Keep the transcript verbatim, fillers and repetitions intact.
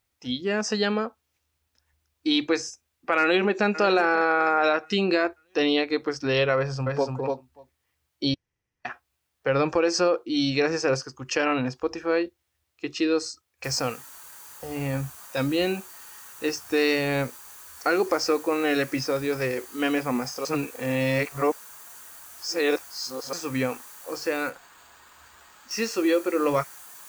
Tilla se llama. Y pues, para no irme tanto a la, a la tinga, tenía que pues leer a veces un, a veces poco. un poco. Y ya, perdón por eso. Y gracias a los que escucharon en Spotify. Qué chidos que son. Eh, también, este... algo pasó con el episodio de Memes Mamastrosos. Eh, se subió. O sea, sí se subió, pero lo bajó.